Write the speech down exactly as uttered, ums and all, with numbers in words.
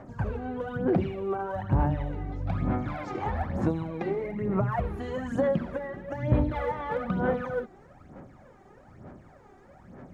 In my eyes, she had so many vices, everything ever.